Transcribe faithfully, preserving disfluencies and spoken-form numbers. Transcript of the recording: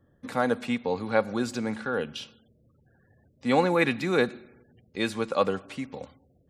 kind of people who have wisdom and courage. The only way to do it is with other people.